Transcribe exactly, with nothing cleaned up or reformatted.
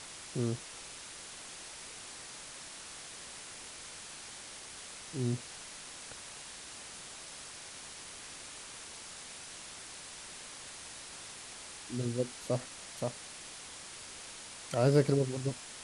مم. مم. بالظبط، صح صح. عايز اكلمك برضه